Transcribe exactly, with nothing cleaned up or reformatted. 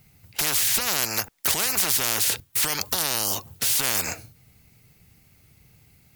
His Son cleanses us from all sin.